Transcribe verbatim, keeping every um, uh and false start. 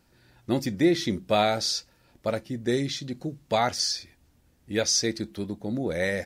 Não te deixe em paz para que deixe de culpar-se e aceite tudo como é.